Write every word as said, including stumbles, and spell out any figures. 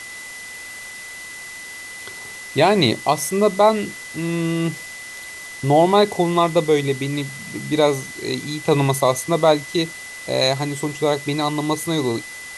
Yani aslında ben hmm, normal konularda böyle beni biraz e, iyi tanıması aslında belki e, hani sonuç olarak beni anlamasına yol